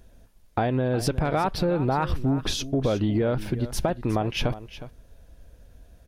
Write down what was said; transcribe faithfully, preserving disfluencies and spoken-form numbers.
Eine separate Nachwuchs-Oberliga für die zweiten Mannschaften